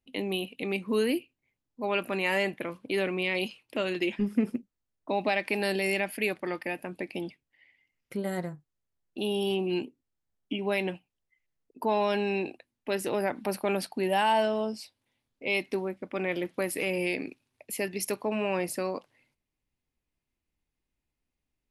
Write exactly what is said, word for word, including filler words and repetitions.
en mi, en mi hoodie, como lo ponía adentro y dormía ahí todo el día, como para que no le diera frío por lo que era tan pequeño. Claro. Y, y bueno, con, pues, o sea, pues con los cuidados, eh, tuve que ponerle, pues, eh, si has visto como eso,